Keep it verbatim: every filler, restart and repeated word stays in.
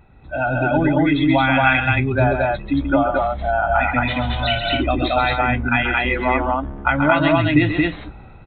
Uh, the only reason why I do that because uh, I can uh, see the other side and I, I run. I'm running this. this